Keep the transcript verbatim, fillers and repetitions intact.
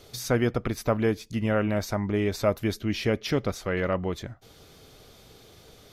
Совета представлять Генеральной Ассамблее соответствующий отчет о своей работе.